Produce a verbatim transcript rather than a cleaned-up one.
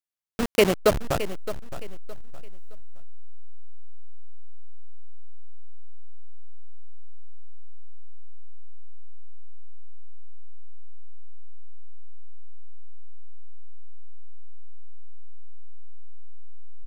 كانت تحفة كانت تحفة كانت تحفة كانت تحفة.